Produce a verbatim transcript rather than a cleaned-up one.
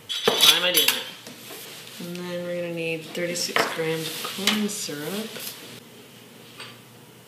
Why am I doing that? And then we're going to need thirty-six grams of corn syrup.